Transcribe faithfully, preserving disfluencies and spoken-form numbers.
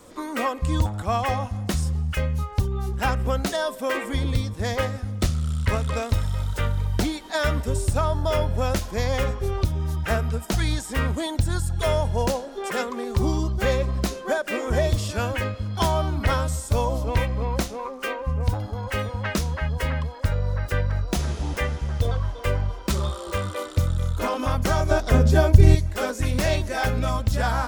on cue cards that were never really there, but the heat and the summer were there, and the freezing winters go. Tell me who paid reparation on my soul? Call my brother a junkie, cause he ain't got no job.